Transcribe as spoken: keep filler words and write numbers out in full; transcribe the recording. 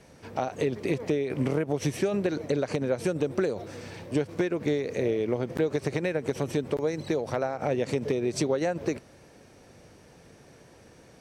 a el, este, reposición del, en la generación de empleo. Yo espero que eh, los empleos que se generan, que son ciento veinte, ojalá haya gente de Chiguayante.